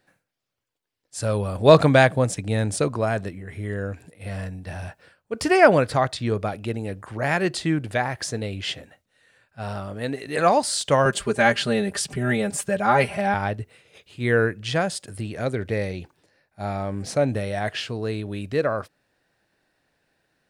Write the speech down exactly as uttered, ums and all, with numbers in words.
So uh, welcome back once again. So glad that you're here. And uh, well, today I want to talk to you about getting a gratitude vaccination. Um, and it, it all starts with actually an experience that I had here just the other day, um, Sunday actually. We did our